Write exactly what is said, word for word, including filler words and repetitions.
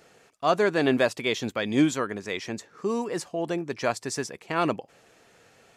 Other than investigations by news organizations, who is holding the justices accountable?